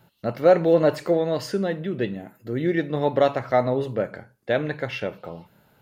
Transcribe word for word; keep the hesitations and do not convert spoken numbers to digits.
На Твер було нацьковано сина Дюденя, двоюрідного брата хана Узбека, темника Шевкала.